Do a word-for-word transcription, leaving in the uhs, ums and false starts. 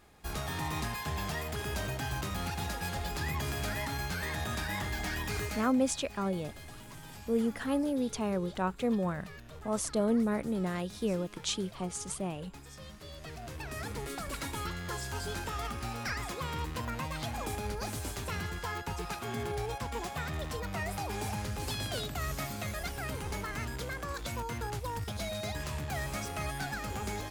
Now, Mister Elliot, will you kindly retire with Doctor Moore, while Stone, Martin, and I hear what the Chief has to say?